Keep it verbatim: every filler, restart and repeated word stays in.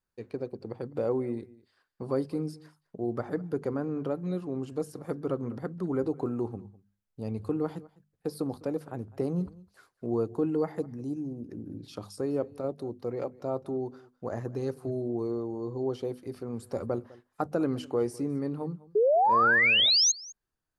كده كنت بحب قوي فايكنجز. وبحب كمان راجنر، ومش بس بحب راجنر، بحب ولاده كلهم. يعني كل واحد تحسه مختلف عن التاني، وكل واحد ليه ال- الشخصية بتاعته والطريقة بتاعته وأهدافه، وهو شايف ايه في المستقبل. حتى اللي مش كويسين منهم، آه،